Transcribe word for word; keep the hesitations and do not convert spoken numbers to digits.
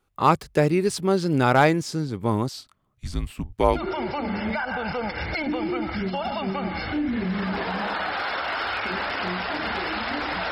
اَتھ تحریرَس منٛز ناراین سٕنز وٲنٛس یہِ زن سُہ باگ